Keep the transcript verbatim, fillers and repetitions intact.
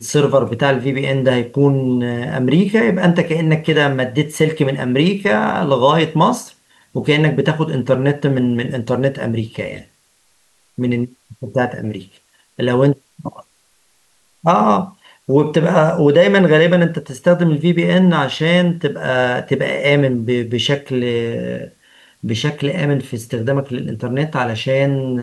السيرفر بتاع الفي بي ان ده هيكون آه، امريكا، يبقى انت كانك كده مديت سلك من امريكا لغايه مصر، وكانك بتاخد انترنت من من انترنت امريكا يعني، من النت بتاعت امريكا. لو انت اه وبتبقى ودايما غالبا انت تستخدم الفي بي ان عشان تبقى تبقى امن ب- بشكل بشكل امن في استخدامك للانترنت، علشان